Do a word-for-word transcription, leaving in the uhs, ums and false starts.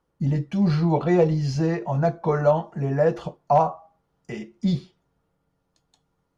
Il est toujours réalisé en accolant les lettres A et I.